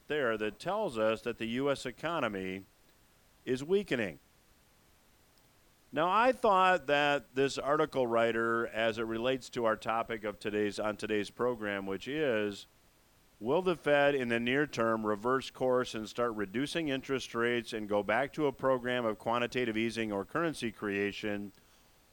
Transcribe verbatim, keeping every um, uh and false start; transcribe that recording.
there that tells us that the U S economy is weakening. Now, I thought that this article writer, as it relates to our topic of today's on today's program, which is, will the Fed in the near term reverse course and start reducing interest rates and go back to a program of quantitative easing or currency creation,